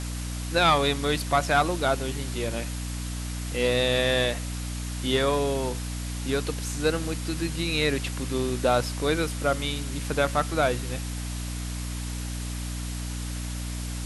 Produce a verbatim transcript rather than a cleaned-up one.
Não, o meu espaço é alugado hoje em dia, né? É... E eu... E eu tô precisando muito do dinheiro, tipo, do, das coisas pra mim ir fazer a faculdade, né?